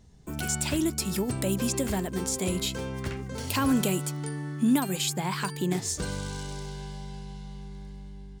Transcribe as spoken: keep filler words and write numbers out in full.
is tailored to your baby's development stage. Cow and Gate. Nourish their happiness.